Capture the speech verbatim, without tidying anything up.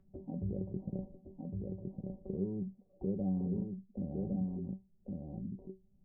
Go down, go down, and